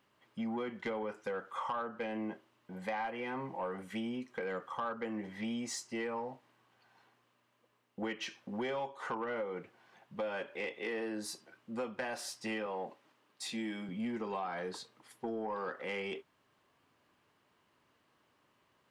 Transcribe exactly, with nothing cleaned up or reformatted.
you would go with their carbon vanadium or V, their carbon V steel, which will corrode, but it is the best steel to utilize for a